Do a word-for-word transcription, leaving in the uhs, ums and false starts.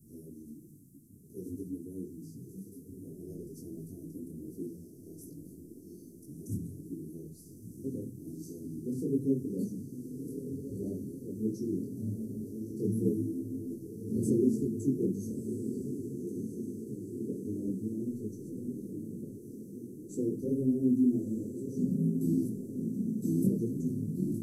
Um, doesn't give me very easy. Like a lot of the time I can't think on my feet. That's the, that's the pretty rehearsed. Okay. And, um, let's take a chord progression. Of, of Richie. Take four. Let's say let's take two chords. So play A minor, D minor.